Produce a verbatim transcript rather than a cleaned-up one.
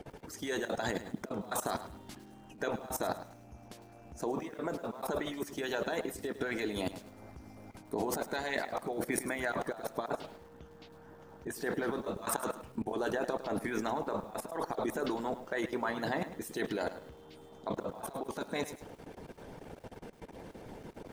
किया जाता है दबासा। दबासा सऊदी अरब में दबासा भी यूज किया जाता है स्टेपलर के लिए। तो हो सकता है आपको ऑफिस में या आपके आसपास स्टेपलर को दबासा बोला जाए तो आप कंफ्यूज ना हो। दबासा और खाबिसा दोनों का एक ही मायना है स्टेपलर। अब दबासा बोल सकते हैं